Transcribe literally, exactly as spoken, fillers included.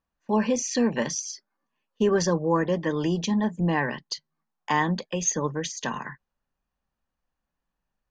For his service, he was awarded the Legion of Merit and a Silver Star.